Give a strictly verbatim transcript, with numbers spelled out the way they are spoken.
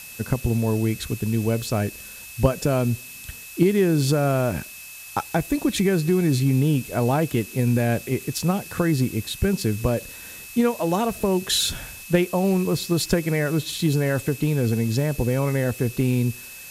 a couple of more weeks with the new website. But um, it is, uh, I think what you guys are doing is unique. I like it in that it's not crazy expensive, but, you know, a lot of folks, they own, let's let's take an A R, let's just use an A R fifteen as an example. They own an A R fifteen.